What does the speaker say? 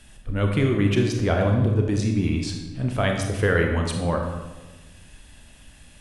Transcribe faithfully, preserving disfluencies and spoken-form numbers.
Pinocchio reaches the island of the busy bees and finds the fairy once more.